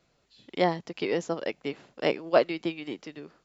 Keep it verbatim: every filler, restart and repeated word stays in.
ya to keep yourself active like what do you think you need to do